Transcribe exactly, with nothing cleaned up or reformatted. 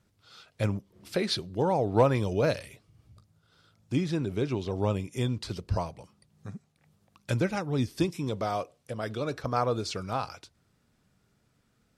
And face it, we're all running away. These individuals are running into the problem. Mm-hmm. And they're not really thinking about, am I going to come out of this or not?